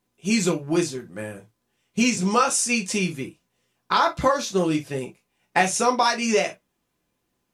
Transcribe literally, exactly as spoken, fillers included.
he's a wizard, man. He's must-see T V. I personally think, as somebody that